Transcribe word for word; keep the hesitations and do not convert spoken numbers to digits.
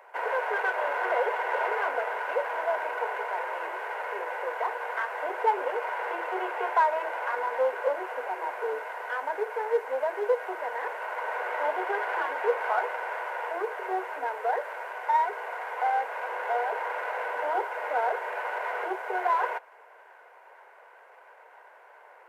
আপনি চাইলে দেখে নিতে পারেন আমাদের ওই ঠিকানাতে। আমাদের সঙ্গে যোগাযোগের ঠিকানা হবিগঞ্জ শান্তিঘর, পোস্ট বক্স নাম্বার এক এক এক দশ চার উত্তরা